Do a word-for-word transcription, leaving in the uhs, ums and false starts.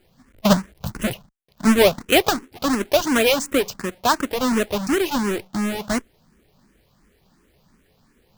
Вот, это тоже, тоже моя эстетика, та, которую я поддерживаю, и